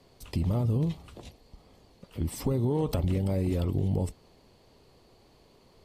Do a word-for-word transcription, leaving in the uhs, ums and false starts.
timado. El fuego, también hay algún mod